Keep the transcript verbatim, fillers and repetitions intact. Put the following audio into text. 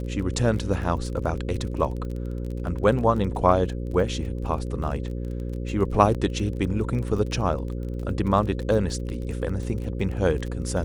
She returned to the house about eight o'clock, and when one inquired where she had passed the night, she replied that she had been looking for the child, and demanded earnestly if anything had been heard concerning